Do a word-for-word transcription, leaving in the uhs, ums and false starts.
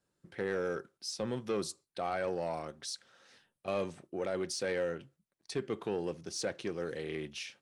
compare some of those dialogues of what I would say are typical of the secular age